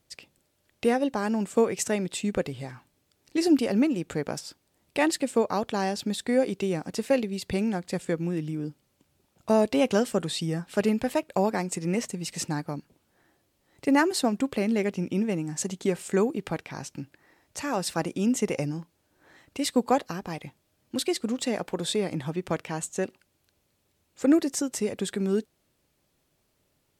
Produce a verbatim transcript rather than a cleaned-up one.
Det er vel bare nogle få ekstreme typer, det her. Ligesom de almindelige preppers. Ganske få outliers med skøre idéer og tilfældigvis penge nok til at føre dem ud i livet. Og det er jeg glad for, at du siger, for det er en perfekt overgang til det næste, vi skal snakke om. Det er nærmest som om du planlægger dine indvendinger, så de giver flow i podcasten. Tag os fra det ene til det andet. Det er sgu godt arbejde. Måske skulle du tage og producere en hobbypodcast selv. For nu er det tid til, at du skal møde